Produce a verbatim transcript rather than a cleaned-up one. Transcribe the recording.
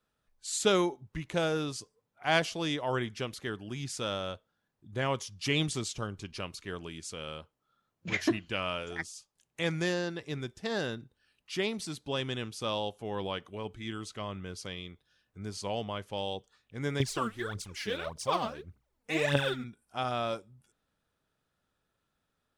So because Ashley already jump scared Lisa, now it's James's turn to jump scare Lisa, which he does. And then in the tent, James is blaming himself for like, well, Peter's gone missing and this is all my fault. And then they start hearing some shit outside. And uh